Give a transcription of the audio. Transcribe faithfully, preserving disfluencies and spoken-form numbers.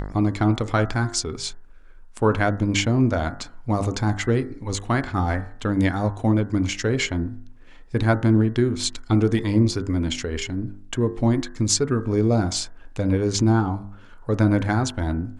on account of high taxes, for it had been shown that, while the tax rate was quite high during the Alcorn administration, it had been reduced under the Ames administration to a point considerably less than it is now, or than it has been,